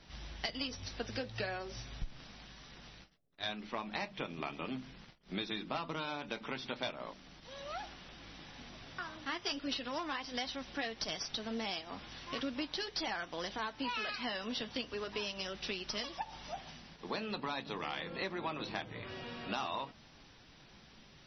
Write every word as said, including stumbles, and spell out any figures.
At least for the good girls. And from Acton, London, Missus Barbara de Cristofero. I think we should all write a letter of protest to the Mail. It would be too terrible if our people at home should think we were being ill-treated. When the brides arrived, everyone was happy. Now...